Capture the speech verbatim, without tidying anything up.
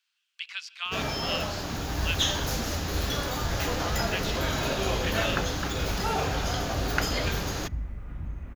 Because God loves living. That's true. It does.